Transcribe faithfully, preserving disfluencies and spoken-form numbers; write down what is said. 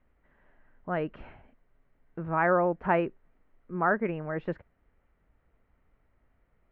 like viral type marketing where it's just